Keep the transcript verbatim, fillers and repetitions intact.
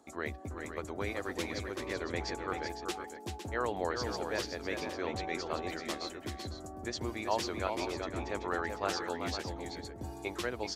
Great, great, but the way everything is put together makes it perfect. Errol Morris is the best at making films based on interviews. This movie also got me into contemporary classical music. Incredible